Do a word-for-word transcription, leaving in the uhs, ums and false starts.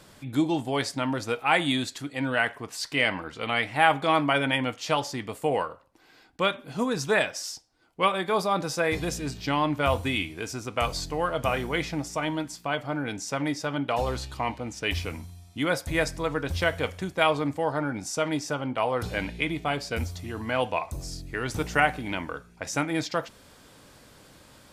Google Voice numbers that I use to interact with scammers, and I have gone by the name of Chelsea before. But who is this? Well, it goes on to say, this is John Valdez. This is about store evaluation assignments, five hundred seventy-seven dollars compensation. U S P S delivered a check of two thousand four hundred seventy-seven dollars and eighty-five cents to your mailbox. Here is the tracking number. I sent the instructions.